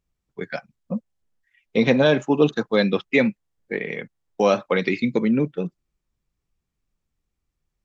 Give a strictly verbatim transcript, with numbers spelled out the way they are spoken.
pues gana, ¿no? En general, el fútbol se juega en dos tiempos. Eh, juegas cuarenta y cinco minutos